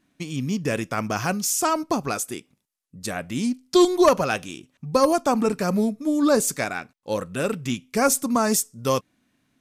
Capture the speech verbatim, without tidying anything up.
Ini dari tambahan sampah plastik. Jadi, tunggu apa lagi? Bawa tumbler kamu mulai sekarang. Order di customize dot com.